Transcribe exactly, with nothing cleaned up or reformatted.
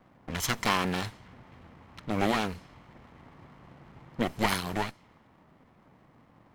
ราชการนะรู้ยังหยุดยาวด้วย